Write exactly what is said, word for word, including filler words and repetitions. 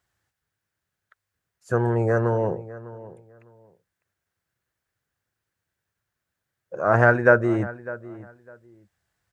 Se eu não me engano, a realidade